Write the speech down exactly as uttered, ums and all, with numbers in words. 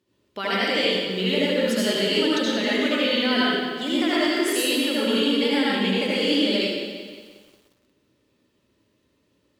பணத்தை மீளவும் சலுகை மற்றும் கடன்படையினால் இந்த அளவுக்கு சேமிக்க முடியும் என நான் நினைத்ததே இல்லை.